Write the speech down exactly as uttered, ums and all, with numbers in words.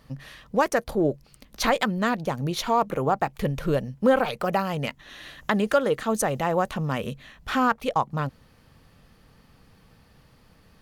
ว่าจะถูกใช้อำนาจอย่างมิชอบหรือว่าแบบเถื่อนๆเมื่อไหร่ก็ได้เนี่ยอันนี้ก็เลยเข้าใจได้ว่าทำไมภาพที่ออกมา